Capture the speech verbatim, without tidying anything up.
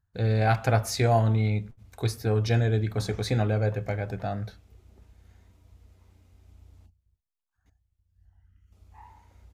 eh, attrazioni, questo genere di cose così non le avete pagate tanto.